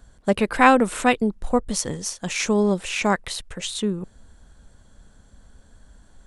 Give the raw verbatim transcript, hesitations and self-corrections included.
Like a crowd of frightened porpoises, a shoal of sharks pursue.